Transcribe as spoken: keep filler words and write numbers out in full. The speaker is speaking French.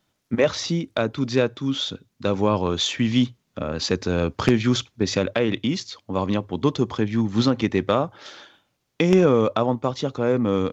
Merci à toutes et à tous d'avoir euh, suivi euh, cette euh, preview spéciale A L East. On va revenir pour d'autres previews, vous inquiétez pas. Et euh, avant de partir quand même, euh,